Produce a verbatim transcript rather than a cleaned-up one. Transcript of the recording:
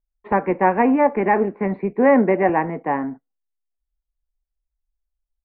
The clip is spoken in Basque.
Gauzak eta gaiak erabiltzen zituen bere lanetan.